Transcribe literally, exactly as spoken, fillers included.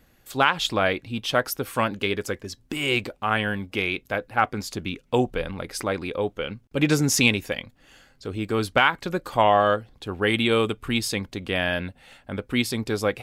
flashlight, he checks the front gate. It's like this big iron gate that happens to be open, like slightly open, but he doesn't see anything. So he goes back to the car to radio the precinct again, and the precinct is like,